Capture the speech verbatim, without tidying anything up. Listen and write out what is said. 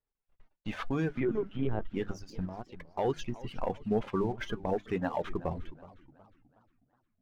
Die frühe Biologie hat ihre Systematik ausschließlich auf morphologische Baupläne aufgebaut.